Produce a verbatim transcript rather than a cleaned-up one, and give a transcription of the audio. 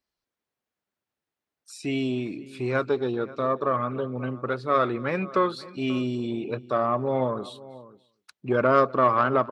Sí, fíjate que yo estaba trabajando en una empresa de alimentos y estábamos, yo era trabajar en la